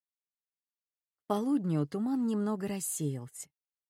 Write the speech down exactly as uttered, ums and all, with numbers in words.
К полудню туман немного рассеялся.